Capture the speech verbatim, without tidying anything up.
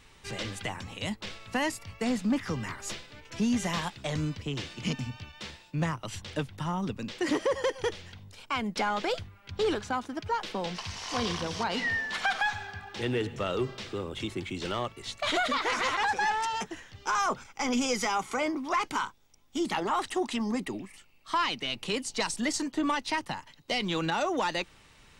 Friends down here. First, there's Michaelmas. He's our M P. Mouth of Parliament. And Darby? He looks after the platform when he's awake. Then there's Bo. Oh, she thinks she's an artist. Oh, and here's our friend Rapper. He don't half talking riddles. Hi there, kids. Just listen to my chatter. Then you'll know why the